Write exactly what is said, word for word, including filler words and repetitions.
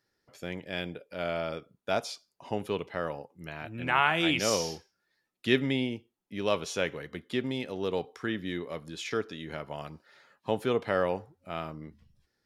thing. And uh, that's Home Field Apparel, Matt. And nice. I know. Give me, you love a segue, but give me a little preview of this shirt that you have on. Home Field Apparel. Um,